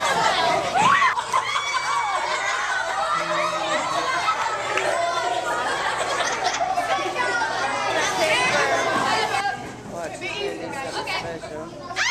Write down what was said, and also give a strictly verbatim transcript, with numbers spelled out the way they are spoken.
Watch, it is special.